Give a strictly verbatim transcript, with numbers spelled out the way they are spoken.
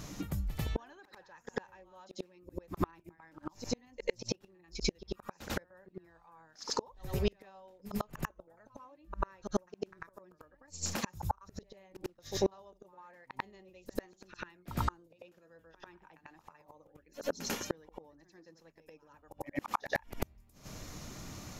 One of the projects that I love doing with my environmental students is taking them to the Keycrest River near our school. We go look at the water quality by collecting macroinvertebrates, test oxygen, the flow of the water, and then they spend some time on the bank of the river trying to identify all the organisms. It's really cool, and it turns into like a big laboratory project.